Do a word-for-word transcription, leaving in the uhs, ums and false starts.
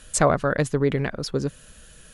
however, as the reader knows, was a